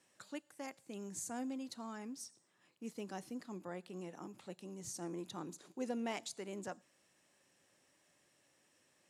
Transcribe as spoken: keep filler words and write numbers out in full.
click that thing so many times, you think, I think I'm breaking it, I'm clicking this so many times, with a match that ends up